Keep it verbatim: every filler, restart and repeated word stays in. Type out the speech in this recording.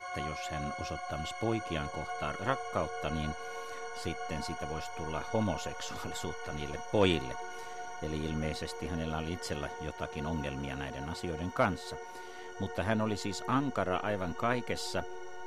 että jos hän osoittaa myös poikiaan kohtaan rakkautta, niin sitten siitä voisi tulla homoseksuaalisuutta niille pojille. Eli ilmeisesti hänellä oli itsellä jotakin ongelmia näiden asioiden kanssa. Mutta hän oli siis ankara aivan kaikessa